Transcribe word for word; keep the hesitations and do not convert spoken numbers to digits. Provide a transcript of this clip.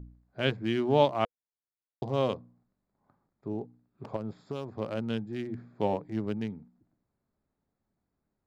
As we walk, I told her to conserve her energy for evening.